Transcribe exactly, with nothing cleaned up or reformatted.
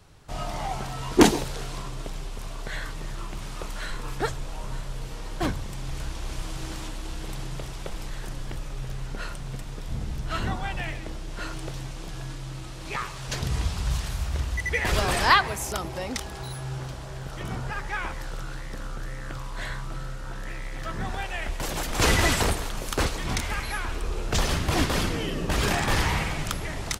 Well, that was something.